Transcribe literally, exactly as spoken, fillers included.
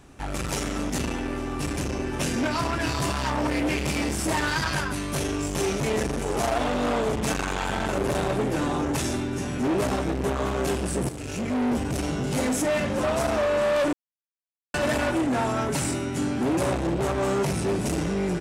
No, no, we need time. Singing all my loving arms, loving arms of you. Yes, and all my loving arms, loving arms of you.